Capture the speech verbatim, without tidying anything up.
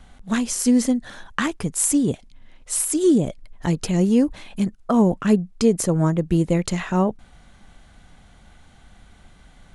Why, Susan, I could see it. See it, I tell you. And oh, I did so want to be there to help.